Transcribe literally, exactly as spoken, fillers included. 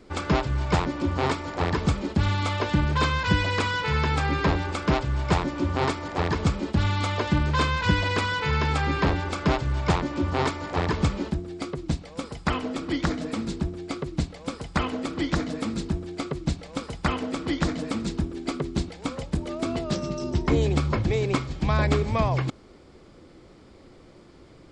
Eeny, meeny, miny, moe.